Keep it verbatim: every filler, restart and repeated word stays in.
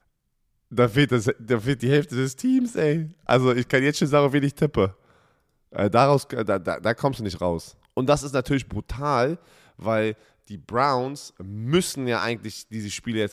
Da fehlt, das, da fehlt die Hälfte des Teams, ey. Also ich kann jetzt schon sagen, wen ich tippe. Äh, daraus, da, da, da kommst du nicht raus. Und das ist natürlich brutal, weil die Browns müssen ja eigentlich diese Spiele jetzt